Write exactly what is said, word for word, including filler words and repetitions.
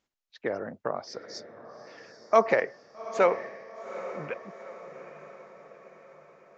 scattering process. Okay, so